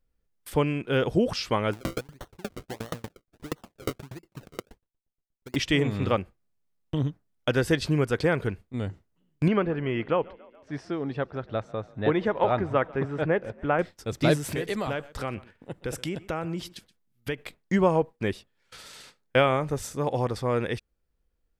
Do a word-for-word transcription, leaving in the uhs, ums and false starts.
von äh, hochschwanger. Ich stehe mhm. hinten dran. Mhm. Also das hätte ich niemals erklären können. Nee. Niemand hätte mir geglaubt. Siehst du, und ich habe gesagt, lass das Netz Und ich habe auch gesagt, dieses Netz bleibt, das bleibt dieses Netz immer. bleibt dran. Das geht da nicht weg. Überhaupt nicht. Ja, das, oh, das war ein echt